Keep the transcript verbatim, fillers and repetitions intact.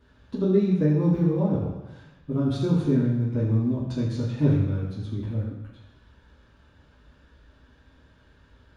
to believe they will be reliable, but I'm still fearing that they will not take such heavy loads as we'd hoped.